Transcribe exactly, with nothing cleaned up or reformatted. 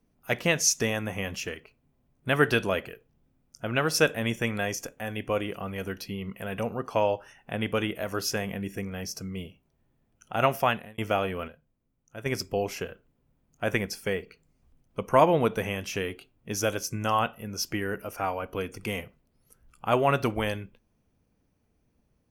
I can't stand the handshake. Never did like it. I've never said anything nice to anybody on the other team, and I don't recall anybody ever saying anything nice to me. I don't find any value in it. I think it's bullshit. I think it's fake. The problem with the handshake is that it's not in the spirit of how I played the game. I wanted to win,